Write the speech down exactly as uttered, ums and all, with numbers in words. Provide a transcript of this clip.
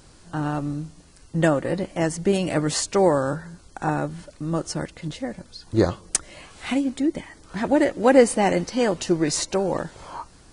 um, noted as being a restorer of Mozart concertos. Yeah. How do you do that? What, what does that entail to restore?